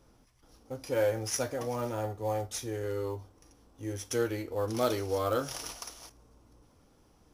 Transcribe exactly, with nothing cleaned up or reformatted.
Okay, in the second one I'm going to use dirty or muddy water.